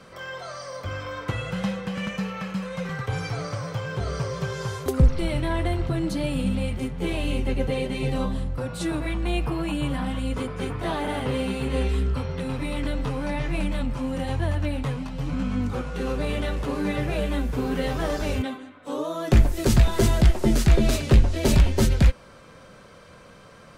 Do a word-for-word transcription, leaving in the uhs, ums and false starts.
കുട്ടനാടൻ പുഞ്ചയിലെതിത്തേ തകതേതേതോ കൊച്ചുവെണ്ണെ കുയിലാളിതെത്തി താരേത് കൊട്ടു വേണം കുഴൽ വേണം കുരവ വേണം കൊട്ടു വേണം കുഴൽ വേണം കുരവ വേണം